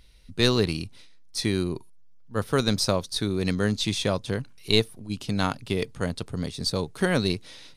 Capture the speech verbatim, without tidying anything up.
ability to refer themselves to an emergency shelter if we cannot get parental permission. So currently,